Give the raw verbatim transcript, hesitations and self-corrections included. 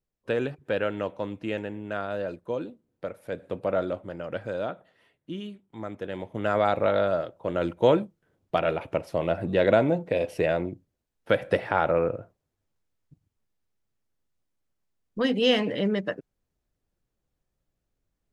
cócteles, pero no contienen nada de alcohol, perfecto para los menores de edad. Y mantenemos una barra con alcohol para las personas ya grandes que desean festejar. Muy bien, eh, me,